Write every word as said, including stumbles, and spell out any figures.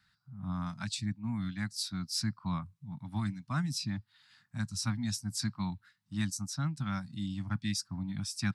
очередную лекцию цикла «Войны памяти». Это совместный цикл Ельцин-центра и Европейского университета